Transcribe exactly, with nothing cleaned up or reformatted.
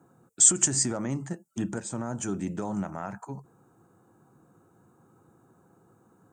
Successivamente il personaggio di Donna Marco